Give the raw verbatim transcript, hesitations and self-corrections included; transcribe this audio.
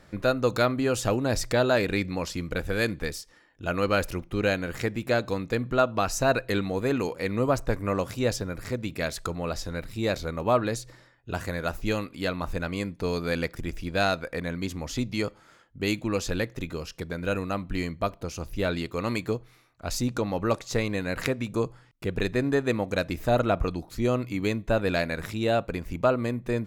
Implementando cambios a una escala y ritmo sin precedentes. La nueva estructura energética contempla basar el modelo en nuevas tecnologías energéticas como las energías renovables, la generación y almacenamiento de electricidad en el mismo sitio, vehículos eléctricos que tendrán un amplio impacto social y económico, así como blockchain energético que pretende democratizar la producción y venta de la energía principalmente